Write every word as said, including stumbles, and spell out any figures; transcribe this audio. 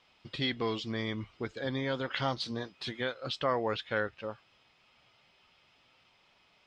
Tebow's name with any other consonant to get a Star Wars character.